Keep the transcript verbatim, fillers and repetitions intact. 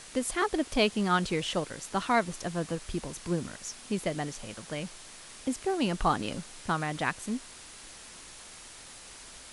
This habit of taking onto your shoulders the harvest of other people's bloomers, he said meditatively, is growing upon you, Comrade Jackson.